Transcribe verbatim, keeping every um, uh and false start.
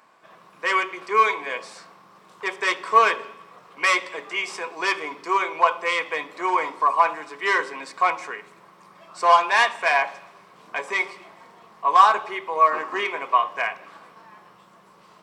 They would be doing this if they could make a decent living doing what they have been doing for hundreds of years in this country. So on that fact, I think a lot of people are in agreement about that.